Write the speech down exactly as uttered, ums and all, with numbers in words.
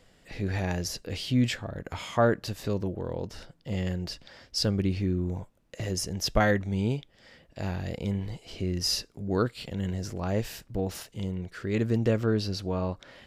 who has a huge heart, a heart to fill the world, and somebody who has inspired me uh, in his work and in his life, both in creative endeavors as well